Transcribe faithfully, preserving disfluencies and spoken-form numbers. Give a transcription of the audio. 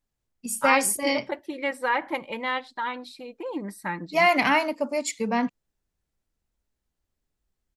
Aynı İsterse telepatiyle zaten enerji de aynı şey değil mi sence? yani aynı kapıya çıkıyor. Ben